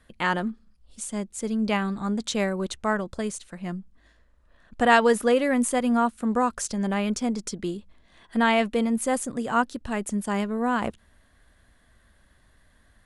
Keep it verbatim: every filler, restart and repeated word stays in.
Adam," he said, sitting down on the chair which Bartle placed for him. "But I was later in setting off from Broxton than I intended to be, and I have been incessantly occupied since I have arrived.